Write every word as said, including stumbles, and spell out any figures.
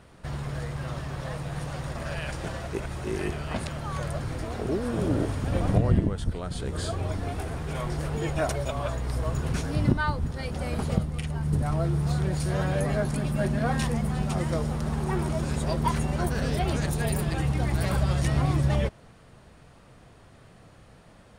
Ooh, more U S classics. Niet normaal op twee deze. Ja, maar het is een beetje raar in een auto.